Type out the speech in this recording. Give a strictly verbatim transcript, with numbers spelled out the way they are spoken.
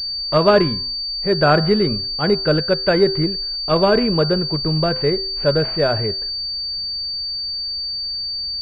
अवारी हे दार्जिलिंग आणि कलकत्ता येथील अवारी मदन कुटुंबाचे सदस्य आहेत.